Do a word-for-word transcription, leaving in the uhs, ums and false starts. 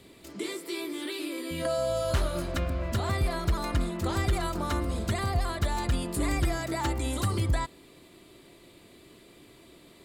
This thing real, yo. Call your mommy, call your mommy. Tell your daddy, tell your daddy. Do me that.